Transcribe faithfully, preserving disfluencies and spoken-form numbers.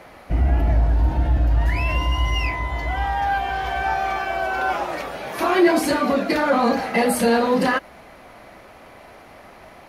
Find yourself a girl and settle down.